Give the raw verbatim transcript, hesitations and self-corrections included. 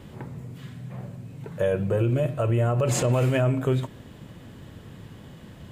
एयरबेल में अब यहाँ पर समर में हम कुछ